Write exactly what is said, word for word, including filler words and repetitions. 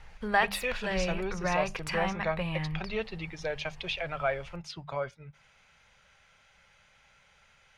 Mit Hilfe des Erlöses aus dem Börsengang expandierte die Gesellschaft durch eine Reihe von Zukäufen.